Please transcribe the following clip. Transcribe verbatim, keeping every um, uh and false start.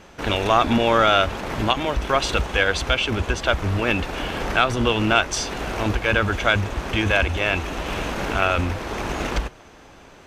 And a lot more, uh, a lot more thrust up there, especially with this type of wind. That was a little nuts. I don't think I'd ever try to do that again. Um,